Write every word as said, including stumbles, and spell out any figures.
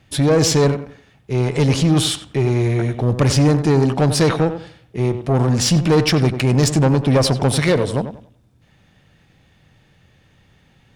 posibilidad de ser eh, elegidos eh, como presidente del Consejo eh, por el simple hecho de que en este momento ya son consejeros, ¿no?